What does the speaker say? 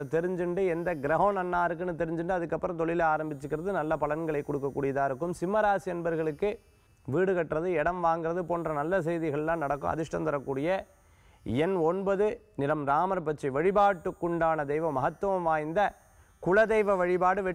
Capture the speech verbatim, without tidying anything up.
தெரிஞ்சுண்டு எந்த கிரகம் நன்னா இருக்குன்னு தெரிஞ்சுட்டு அதுக்கப்புறம் தொழிலை ஆரம்பிச்சுக்கிறது நல்ல பலன்களை கொடுக்கக்கூடியதாக இருக்கும். சிம்மராசி என்பர்களுக்கு வீடு கட்டுறது, இடம் வாங்கிறது போன்ற நல்ல செய்திகள்லாம் நடக்கும். அதிர்ஷ்டம் தரக்கூடிய எண் ஒன்பது, நிறம் ராமர் பச்சை. வழிபாட்டுக்குண்டான தெய்வ மகத்துவம் வாய்ந்த குலதெய்வ வழிபாடு.